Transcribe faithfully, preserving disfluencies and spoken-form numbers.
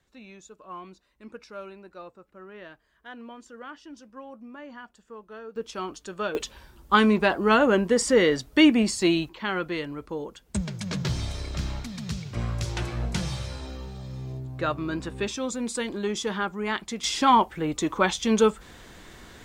the use of arms in patrolling the Gulf of Paria, and Montserratians abroad may have to forego the chance to vote. I'm Yvette Rowe, and this is B B C Caribbean Report. Government officials in Saint Lucia have reacted sharply to questions of